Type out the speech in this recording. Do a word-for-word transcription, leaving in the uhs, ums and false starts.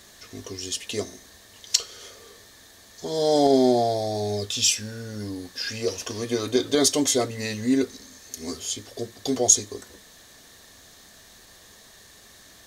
comme je vous ai expliqué, en, en tissu ou cuir, ce que vous voulez, dès l'instant que c'est imbibé d'huile, c'est pour compenser quoi.